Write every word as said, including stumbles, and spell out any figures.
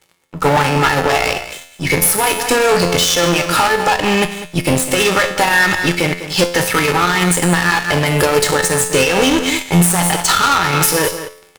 going my way. You can swipe through, hit the show me a card button, you can favorite them, you can hit the three lines in the app and then go to where it says daily and set a time so that